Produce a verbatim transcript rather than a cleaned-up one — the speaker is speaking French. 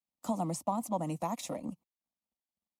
Call them responsible manufacturing.